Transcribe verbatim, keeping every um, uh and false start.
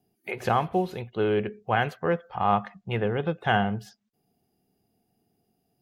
Examples include Wandsworth Park near the River Thames.